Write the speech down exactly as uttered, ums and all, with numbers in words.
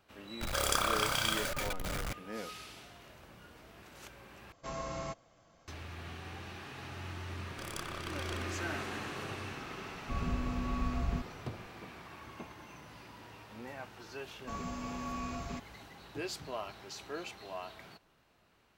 for use of your vehicle and your canoe. And they have positioned this block, this first block,